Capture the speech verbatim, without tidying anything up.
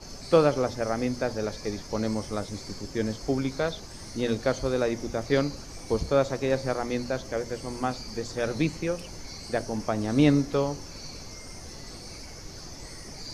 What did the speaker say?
todas las herramientas de las que disponemos las instituciones públicas y, en el caso de la Diputación, pues todas aquellas herramientas que a veces son más de servicios, de acompañamiento,